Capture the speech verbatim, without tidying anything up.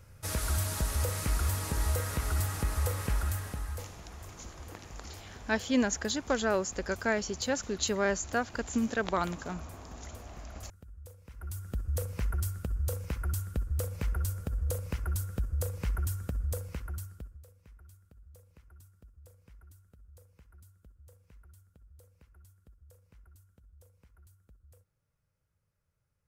Афина, скажи, пожалуйста, какая сейчас ключевая ставка Центробанка?